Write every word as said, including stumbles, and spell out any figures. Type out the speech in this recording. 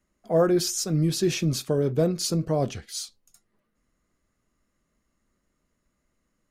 artists and musicians for events and projects.